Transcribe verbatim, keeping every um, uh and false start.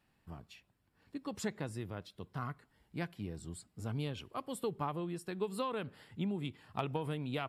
tylko przekazywać to tak, jak Jezus zamierzył. Apostoł Paweł jest tego wzorem i mówi, albowiem ja